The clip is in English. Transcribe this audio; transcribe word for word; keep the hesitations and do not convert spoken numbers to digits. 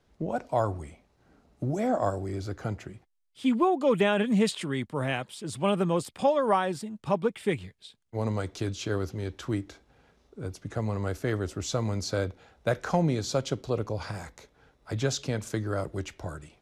What are we? Where are we as a country? He will go down in history, perhaps, as one of the most polarizing public figures. One of my kids shared with me a tweet that's become one of my favorites, where someone said, "That Comey is such a political hack. I just can't figure out which party."